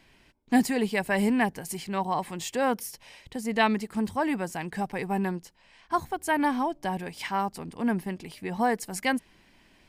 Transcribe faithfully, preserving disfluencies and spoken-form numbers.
Natürlich, er verhindert, dass sich Nora auf uns stürzt, dass sie damit die Kontrolle über seinen Körper übernimmt. Auch wird seine Haut dadurch hart und unempfindlich wie Holz, was ganz...